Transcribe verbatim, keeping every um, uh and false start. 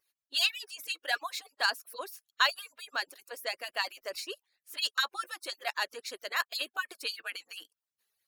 AVGC promotion task force, ఐఎండ్బీ మంత్రిత్వ శాఖ కార్యదర్శి శ్రీ అపూర్వ చంద్ర అధ్యక్షతన ఏర్పాటు చేయబడింది.